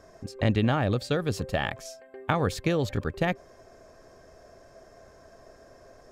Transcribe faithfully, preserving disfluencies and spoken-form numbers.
and denial of service attacks. Our skills to protect